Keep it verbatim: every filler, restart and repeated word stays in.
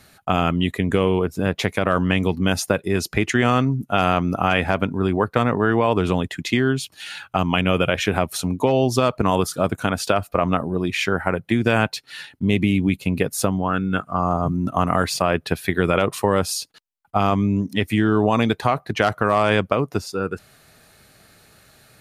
Um, you can go uh, check out our mangled mess that is Patreon. Um, I haven't really worked on it very well. There's only two tiers. Um, I know that I should have some goals up and all this other kind of stuff, but I'm not really sure how to do that. Maybe we can get someone um, on our side to figure that out for us. Um, if you're wanting to talk to Jack or I about this, uh, this